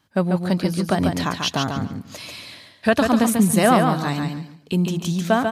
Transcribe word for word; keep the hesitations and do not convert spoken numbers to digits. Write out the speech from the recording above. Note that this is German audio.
Hörbuch könnt ihr super in den Tag starten. Hört doch am besten selber mal rein in die Diva